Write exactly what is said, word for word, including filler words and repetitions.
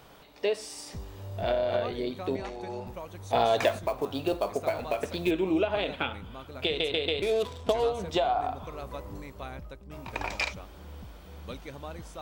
Uh, iaitu uh, jap empat puluh tiga, empat puluh empat, empat puluh tiga dululah kan. Ha. Okey, Soldier.